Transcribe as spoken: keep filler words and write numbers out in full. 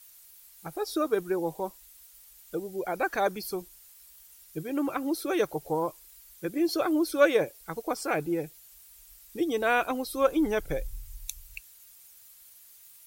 Afasuo bebree wɔ hɔ. Egugu adaka bi so. Ebinom ahosuo yɛ kɔkɔɔ. Ebi nso ahosuo yɛ akokɔsradeɛ. Ne nyinaa ahosuo nyɛ pɛ.